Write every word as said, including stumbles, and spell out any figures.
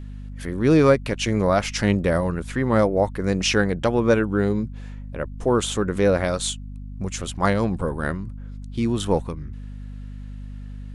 If you really like catching the last train down, a three-mile walk, and then sharing a double-bedded room at a poor sort of ale house, which was my own program, he was welcome.